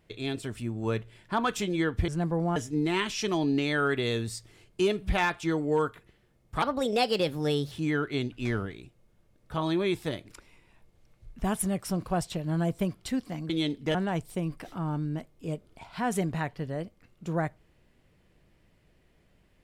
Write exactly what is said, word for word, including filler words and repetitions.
answer, if you would. How much, in your opinion, number one, does national narratives impact your work? Probably negatively here in Erie. Colleen, what do you think? That's an excellent question, and I think two things. One, I think um, it has impacted it direct.